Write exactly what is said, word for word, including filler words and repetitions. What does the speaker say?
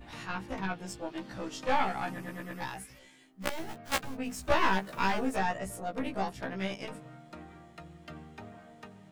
have to have this woman, Coach Dar, on your cast. Then a couple weeks back, I was at a celebrity golf tournament in